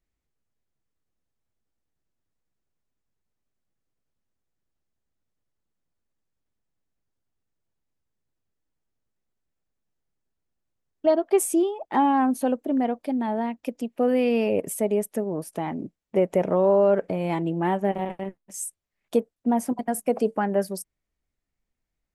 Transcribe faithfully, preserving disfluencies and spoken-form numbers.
Claro que sí. Ah, solo primero que nada, ¿qué tipo de series te gustan? ¿De terror, eh, animadas? ¿Qué, más o menos qué tipo andas buscando?